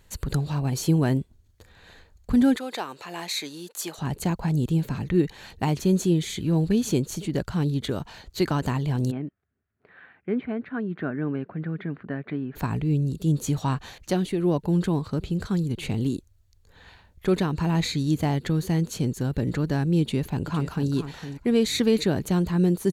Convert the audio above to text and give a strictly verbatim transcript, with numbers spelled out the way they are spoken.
普通话晚新闻。昆州州长帕拉什伊计划加快拟定法律来监禁使用危险器具的抗议者，最高达两年。人权倡议者认为，昆州政府的这一法律拟定计划将削弱公众和平抗议的权利。州长帕拉什伊在周三谴责本周的灭绝反抗抗议，认为示威者将他们自